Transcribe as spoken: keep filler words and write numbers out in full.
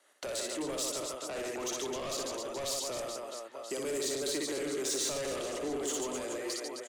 Tai sitten junasta äiti voisi tulla asemalle vastaan ja menisimme sitten yhdessä sairaalan ruumishuoneelle